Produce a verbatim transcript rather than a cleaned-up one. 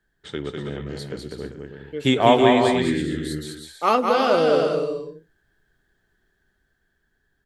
Actually, what the man was physically. He always used. Although.